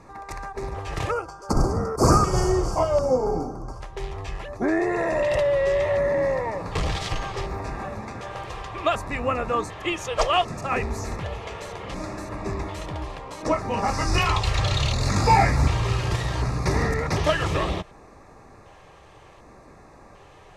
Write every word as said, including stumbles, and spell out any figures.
Must be one of those peace and love types. What will happen now? Fight! Tiger Shot!